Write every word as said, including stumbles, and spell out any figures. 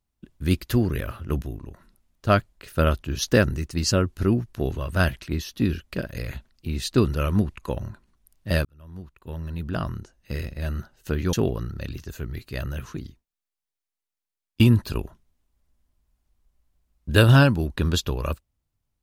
Victoria Lobulo, tack för att du ständigt visar prov på vad verklig styrka är i stunder av motgång, även om motgången ibland är en förjobbson med lite för mycket energi. Intro. Den här boken består av